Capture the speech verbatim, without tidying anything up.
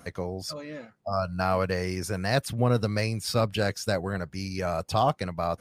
cycles oh, yeah. uh, nowadays. And that's one of the main subjects that we're going to be uh, talking about